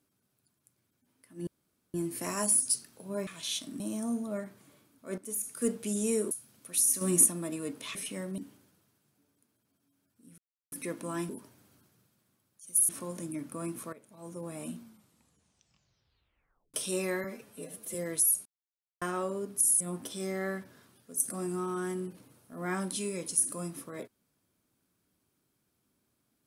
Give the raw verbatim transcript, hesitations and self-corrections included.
coming in fast or passion, male or or this could be you pursuing somebody with passion. If you're blind, just folding, you're going for it all the way. Care if there's clouds, you don't care what's going on around you, you're just going for it.